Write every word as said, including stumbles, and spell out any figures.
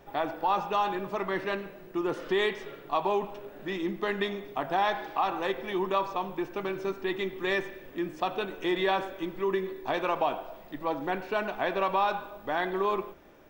has passed on information to the states about the impending attack or likelihood of some disturbances taking place in certain areas, including Hyderabad. It was mentioned Hyderabad, Bangalore,